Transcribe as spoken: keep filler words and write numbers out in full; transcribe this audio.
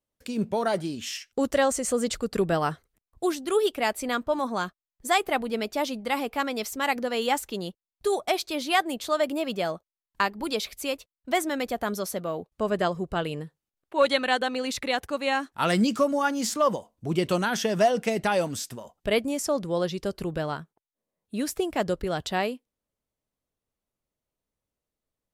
Kým poradíš? Utrel si slzičku Trubela. Už druhýkrát si nám pomohla. Zajtra budeme ťažiť drahé kamene v Smaragdovej jaskyni. Tu ešte žiadny človek nevidel. Ak budeš chcieť, vezmeme ťa tam so sebou, povedal Hupalín. Pôjdem rada, milí škriatkovia. Ale nikomu ani slovo. Bude to naše veľké tajomstvo. Predniesol dôležito Trubela. Justínka dopila čaj